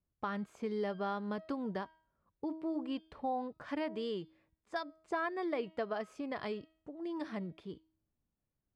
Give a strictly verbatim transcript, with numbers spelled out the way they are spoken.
ꯄꯥꯟꯁꯤꯜꯂꯕ ꯃꯇꯨꯡꯗ ꯎꯄꯨꯒꯤ ꯊꯣꯡ ꯈꯔꯗꯤ ꯆꯞ ꯆꯥꯅ ꯂꯩꯇꯕ ꯑꯁꯤꯅ ꯑꯩ ꯄꯨꯛꯅꯤꯡ ꯍꯟꯈꯤ꯫